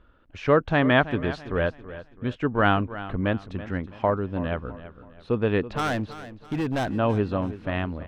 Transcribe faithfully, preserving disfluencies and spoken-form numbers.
A short time after this threat, Mister Brown commenced to drink harder than ever, so that at times he did not know his own family.